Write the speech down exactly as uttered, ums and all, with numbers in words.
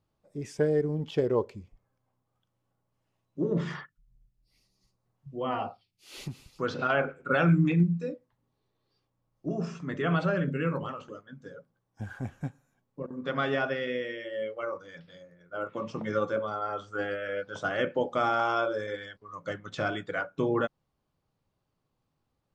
y ser un Cherokee. Uf, guau. Pues a ver, realmente, uf, me tira más a del Imperio Romano, seguramente. ¿Eh? Por un tema ya de, bueno, de, de- de haber consumido temas de, de esa época, de, bueno, que hay mucha literatura